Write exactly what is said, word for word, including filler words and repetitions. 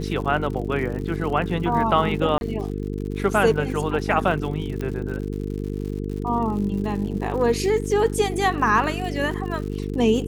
喜欢的某个人，就是完全就是当一个吃饭的时候的下饭综艺。对对对。哦，明白明白。我是就渐渐麻了，因为觉得他们每一